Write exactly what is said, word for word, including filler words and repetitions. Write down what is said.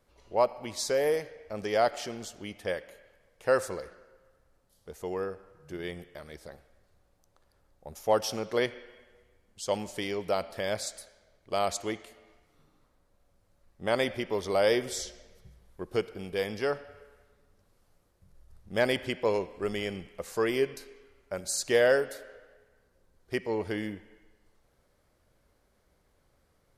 what we say and the actions we take carefully before doing anything. Unfortunately, some failed that test last week. Many people's lives were put in danger. Many people remain afraid and scared. People who